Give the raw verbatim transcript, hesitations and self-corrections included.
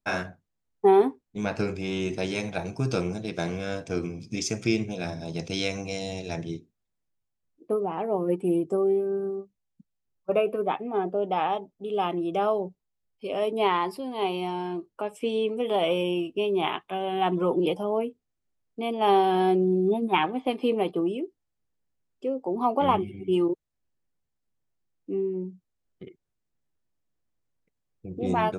À, hả? nhưng mà thường thì thời gian rảnh cuối tuần á thì bạn ờ, thường đi xem phim hay là dành thời gian nghe làm gì? Tôi bảo rồi thì tôi ở đây tôi rảnh mà tôi đã đi làm gì đâu, thì ở nhà suốt ngày à, coi phim với lại nghe nhạc, à, làm ruộng vậy thôi, nên là nghe nhạc với xem phim là chủ yếu, chứ cũng không có Ừ. làm gì nhiều. Ừ. nhưng Thì mà